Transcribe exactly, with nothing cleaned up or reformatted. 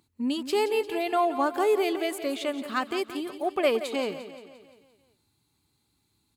નીચેની ટ્રેનો Waghai railway station ખાતેથી ઉપડે છે.